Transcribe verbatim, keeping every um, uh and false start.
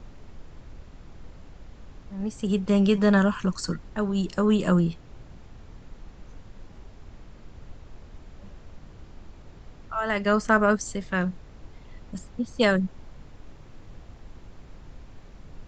أنا نفسي جدا جدا اروح الاقصر قوي قوي قوي. اه لا، الجو صعب قوي في الصيف فعلا. بس نفسي قوي.